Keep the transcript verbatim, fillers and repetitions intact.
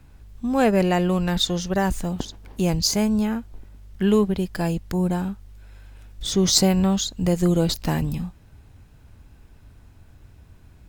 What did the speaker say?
Mueve la luna sus brazos y enseña, lúbrica y pura, sus senos de duro estaño.